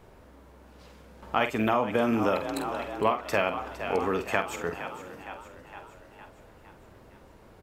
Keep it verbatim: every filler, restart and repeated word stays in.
I can now bend the lock tab over the cap screw.